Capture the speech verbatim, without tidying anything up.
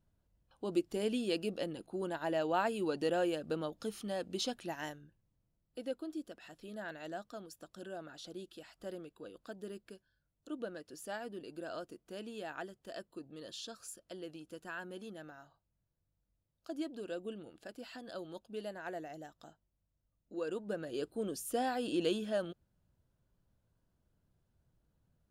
وبالتالي يجب أن نكون على وعي ودراية بموقفنا بشكل عام. إذا كنت تبحثين عن علاقة مستقرة مع شريك يحترمك ويقدرك، ربما تساعد الإجراءات التالية على التأكد من الشخص الذي تتعاملين معه. قد يبدو الرجل منفتحاً أو مقبلاً على العلاقة، وربما يكون الساعي إليها